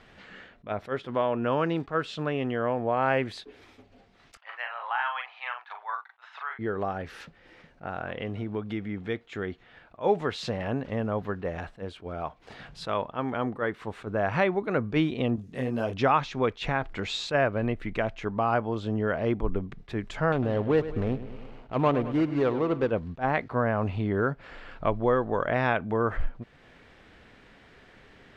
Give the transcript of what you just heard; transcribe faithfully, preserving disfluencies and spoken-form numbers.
by, first of all, knowing him personally in your own lives, and then allowing him to work through your life, uh, and he will give you victory over sin and over death as well. So I'm I'm grateful for that. Hey, we're going to be in in uh, Joshua chapter seven. If you got your Bibles and you're able to to turn there with me, I'm going to give you a little bit of background here of where we're at. We're